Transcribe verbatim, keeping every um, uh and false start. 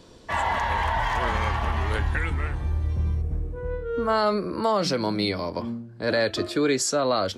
Ma, možemo mi ovo, reče Ćuri sa lažnim